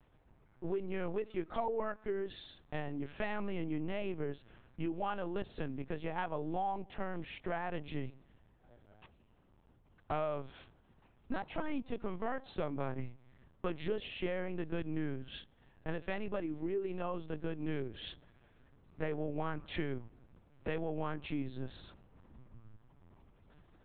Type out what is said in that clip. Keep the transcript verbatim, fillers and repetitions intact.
when you're with your coworkers and your family and your neighbors, you want to listen because you have a long-term strategy of not trying to convert somebody, but just sharing the good news. And if anybody really knows the good news, they will want to. They will want Jesus.